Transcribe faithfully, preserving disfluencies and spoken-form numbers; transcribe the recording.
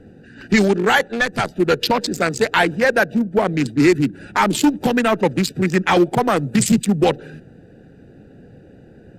He would write letters to the churches and say, I hear that you go and misbehaving. I'm soon coming out of this prison. I will come and visit you, but